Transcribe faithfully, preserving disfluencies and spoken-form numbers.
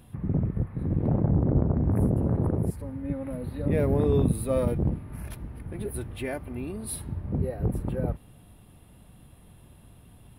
It's on me when I was young. Yeah, one of those, uh, I think it's a Japanese. Yeah, it's a Jap.